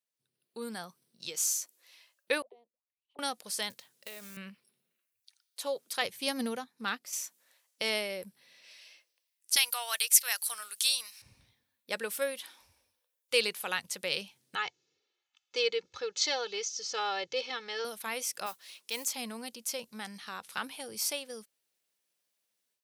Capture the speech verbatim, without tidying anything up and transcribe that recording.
Udenad. Yes. Øv hundrede procent. Øhm, to, tre, fire minutter max. Øh, tænk over, at det ikke skal være kronologien. Jeg blev født. Det er lidt for langt tilbage. Nej. Det er det prioriterede liste, så det her med faktisk at gentage nogle af de ting, man har fremhævet i C V'et.